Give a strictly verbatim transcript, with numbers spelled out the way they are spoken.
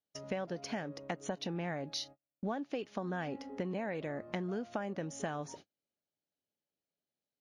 failed attempt at such a marriage. One fateful night, the narrator and Lou find themselves